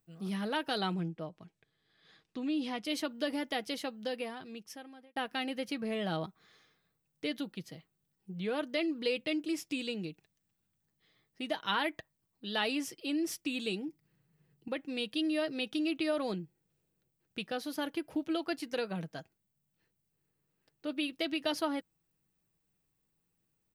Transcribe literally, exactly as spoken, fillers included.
ह्याला कला म्हणतो आपण. तुम्ही ह्याचे शब्द घ्या, त्याचे शब्द घ्या, मिक्सरमध्ये टाका आणि त्याची भेळ लावा, ते चुकीचं आहे. You are then ब्लेटंटली stealing it. See the art lies in stealing but making your making it your own. पिकासोसारखे खूप लोक चित्र काढतात, तो पि ते पिकासो आहेत.